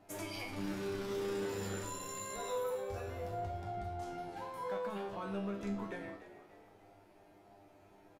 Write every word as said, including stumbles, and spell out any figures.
काका hall number तीन कुठे आहे?